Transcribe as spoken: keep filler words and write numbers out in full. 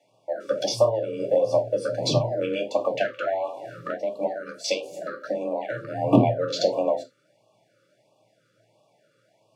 the facility is a, is a concern. We need to protect uh, drinking water, safe, clean water, and uh, we're just taking those